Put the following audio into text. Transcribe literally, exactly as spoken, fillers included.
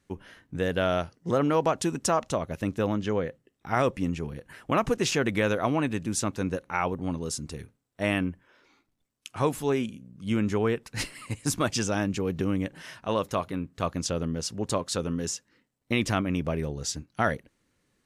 that uh, let them know about To the Top Talk. I think they'll enjoy it. I hope you enjoy it. When I put this show together, I wanted to do something that I would want to listen to. And hopefully you enjoy it as much as I enjoy doing it. I love talking talking Southern Miss. We'll talk Southern Miss anytime anybody will listen. All right.